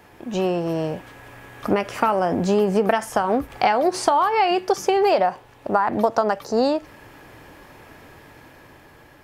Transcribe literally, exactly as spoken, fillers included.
de... como é que fala? De vibração. É um só e aí tu se vira. Vai botando aqui.